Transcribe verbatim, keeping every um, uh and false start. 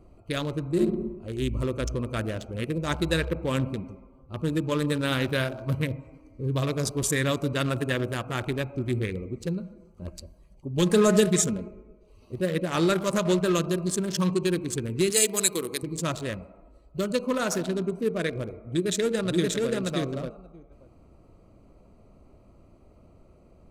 কিয়ামতের দিন এই ভালো কাজ কোনো কাজে আসবে না। এটা কিন্তু আকীদার একটা পয়েন্ট। কিন্তু আপনি যদি বলেন যে না এটা মানে ভালো কাজ করছে এরাও তো জান্নাতে যাবে, তা আপনার আকীদার ত্রুটি হয়ে গেল, বুঝছেন না? আচ্ছা, বলতে লজ্জার কিছু নেই, এটা এটা আল্লাহর কথা বলতে লজ্জার কিছু নেই, সংকোচের কিছু নেই। যে যাই মনে করুক এতে কিছু আসে না। দরজা খোলা আছে, সে তো ঢুকতেই পারে ঘরে, ঢুকে সেও জান্নাতে সেও জান্নাতে